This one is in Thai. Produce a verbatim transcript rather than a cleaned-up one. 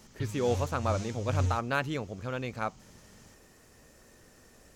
คือซีโอเขาสั่งมาแบบนี้ผมก็ทำตามหน้าที่ของผมเท่านั้นเองครับ